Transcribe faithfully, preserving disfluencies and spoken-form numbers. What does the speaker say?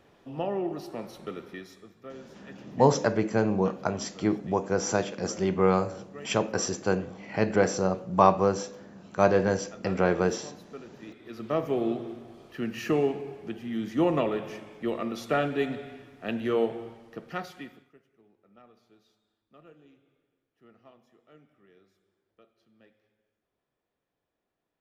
Most applicants were unskilled workers such as labourers, shop assistants, hairdressers, barbers, gardeners and drivers. Responsibility is above all to ensure that you use your knowledge, your understanding and your capacity for critical analysis not only to enhance your own careers but to make